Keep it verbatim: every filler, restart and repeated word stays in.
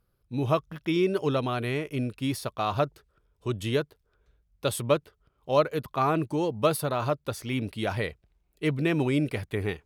محققین علما نے ان کی ثقاہت، حجیت، تثبت اور اتقان کو بصراحت تسلیم کیا ہے ابن معین کہتے ہیں.